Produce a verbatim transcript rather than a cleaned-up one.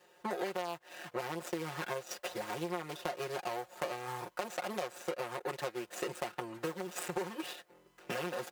Oder waren Sie als kleiner Michael auch äh, ganz anders äh, unterwegs in Sachen Berufswunsch? Nein, als